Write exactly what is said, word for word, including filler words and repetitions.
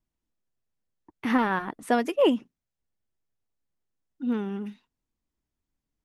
हाँ, समझ गई। हम्म।